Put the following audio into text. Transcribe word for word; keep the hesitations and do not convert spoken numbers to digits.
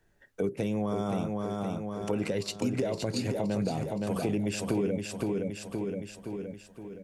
Eu tenho uma, eu tenho uma, eu tenho uma um podcast, podcast ideal para te recomendar, porque ele mistura, mistura, mistura, mistura, mistura.